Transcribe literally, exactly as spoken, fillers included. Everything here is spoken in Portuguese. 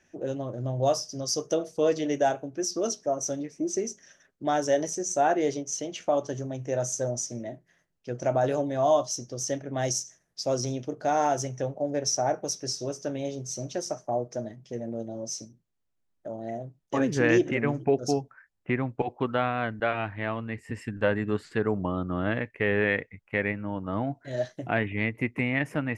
eu não, eu não gosto, não sou tão fã de lidar com pessoas, porque elas são difíceis, mas é necessário e a gente sente falta de uma interação, assim, né? Que eu trabalho home office, estou sempre mais sozinho por casa, então conversar com as pessoas também a gente sente essa falta, né? Querendo ou não, assim. Então é, é um Pois é, equilíbrio, tira um né? pouco, tira um pouco da, da real necessidade do ser humano, né? Que, querendo ou não, É, a gente tem essa